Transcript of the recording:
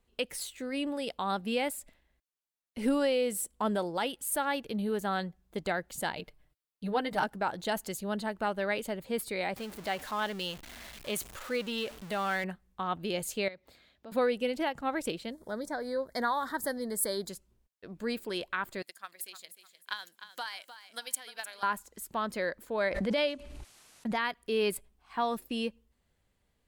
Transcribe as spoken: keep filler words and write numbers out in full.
extremely obvious who is on the light side and who is on the dark side. You want to talk about justice. You want to talk about the right side of history. I think the dichotomy is pretty darn obvious here. Before we get into that conversation, let me tell you, and I'll have something to say just briefly after the conversation. Um, but let me tell you about our last sponsor for the day. That is Healthy